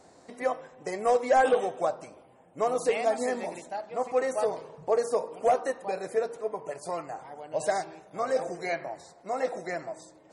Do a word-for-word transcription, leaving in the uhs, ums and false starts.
de no diálogo, cuate. No nos engañemos. No por eso, por eso, cuate me refiero a ti como persona. O sea, no le juguemos, no le juguemos.